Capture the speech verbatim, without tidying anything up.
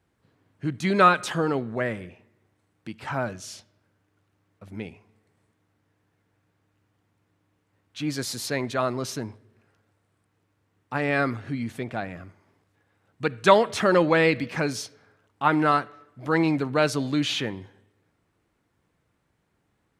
who do not turn away because of me. Jesus is saying, John, listen, I am who you think I am. But don't turn away because I'm not bringing the resolution